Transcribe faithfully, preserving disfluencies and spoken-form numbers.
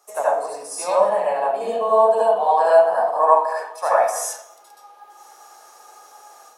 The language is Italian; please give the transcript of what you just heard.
Questa posizione nella Billboard Modern Rock Tracks.